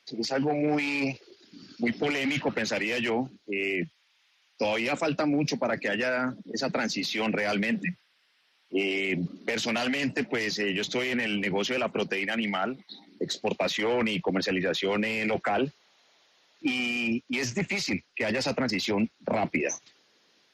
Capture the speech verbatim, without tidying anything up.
Es algo muy, muy polémico, pensaría yo. Eh, todavía falta mucho para que haya esa transición realmente. Eh, personalmente, pues eh, yo estoy en el negocio de la proteína animal, exportación y comercialización eh, local, y, y es difícil que haya esa transición rápida.